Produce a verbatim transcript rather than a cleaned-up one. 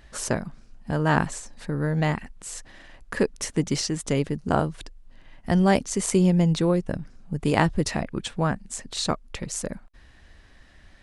So, alas for Romance, cooked the dishes David loved, and liked to see him enjoy them with the appetite which once had shocked her so.